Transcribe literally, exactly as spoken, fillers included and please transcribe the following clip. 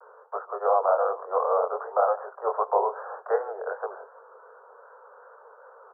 poškodila jméno dobrý jméno českého fotbalu, který jsem